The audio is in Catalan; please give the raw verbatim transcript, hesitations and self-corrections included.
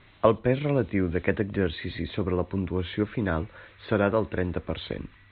El pes relatiu d'aquest exercici sobre la puntuació final serà del trenta per cent.